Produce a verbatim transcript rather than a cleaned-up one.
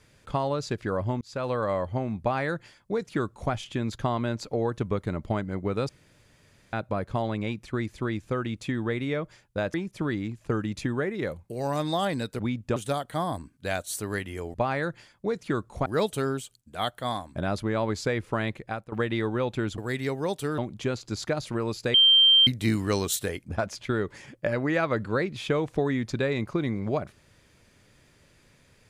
Call us if you're a home seller or a home buyer with your questions, comments, or to book an appointment with us by calling eight three three, three two, radio. That's three three three two radio. Or online at the realtors dot com. That's the radio buyer with your questions. realtors dot com. And as we always say, Frank, at the Radio Realtors, Radio Realtor don't just discuss real estate. We do real estate. That's true. And we have a great show for you today, including what?